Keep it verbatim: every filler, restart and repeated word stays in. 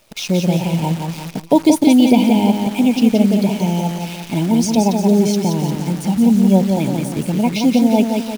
make sure that I have the focus that I need to have, the energy that I need to have, and I want to start off really strong. And so I'm going to meal plan this week. I'm actually going to like